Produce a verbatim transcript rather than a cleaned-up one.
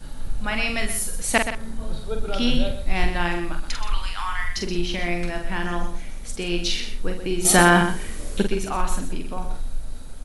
My name is Sarah Key, and I'm totally honored to be sharing the panel stage with these uh, with these awesome people.